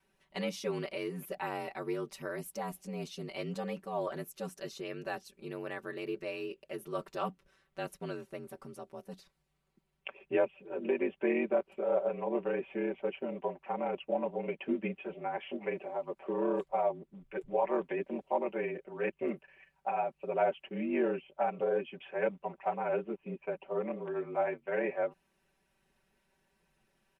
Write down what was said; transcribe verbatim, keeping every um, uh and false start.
Inishowen is uh, a real tourist destination in Donegal, and it's just a shame that, you know, whenever Lady Bay is looked up, that's one of the things that comes up with it. Yes, uh, Ladies Bay, that's uh, another very serious issue in Buncrana. It's one of only two beaches nationally to have a poor um, water bathing quality rating uh, for the last two years. And uh, as you've said, Buncrana is a seaside town, and we rely very heavily